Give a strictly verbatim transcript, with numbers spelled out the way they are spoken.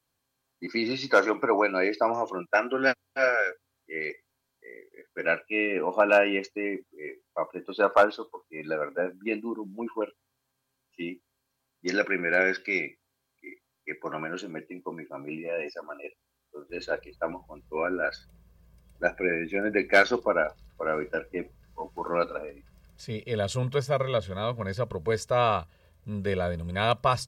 Difícil situación, pero bueno, ahí estamos afrontándola. Eh, eh, esperar que ojalá y este eh, panfleto sea falso, porque la verdad es bien duro, muy fuerte, ¿sí? Y es la primera vez que, que, que por lo menos se meten con mi familia de esa manera. Entonces aquí estamos con todas las, las prevenciones del caso para, para evitar que ocurra la tragedia. Sí, el asunto está relacionado con esa propuesta de la denominada paz